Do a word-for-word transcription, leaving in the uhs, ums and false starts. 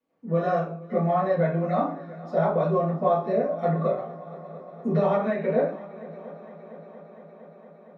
වල ප්‍රමාණය වැඩි වුණා සහ බදු අනුපාතය අඩු කරා. උදාහරණයකට